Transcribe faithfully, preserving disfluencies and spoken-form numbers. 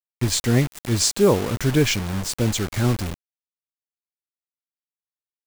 His strength is still a tradition in Spencer County.